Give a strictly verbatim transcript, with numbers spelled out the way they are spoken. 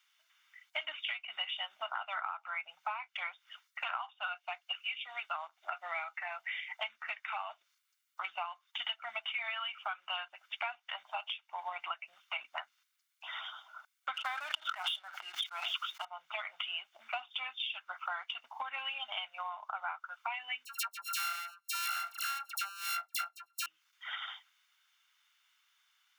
Industry conditions and other operating factors could also affect the future results of Arauco and could cause results to differ materially from those expressed in such forward-looking statements. For further discussion of these risks and uncertainties, investors should refer to the quarterly and annual Arauco filings.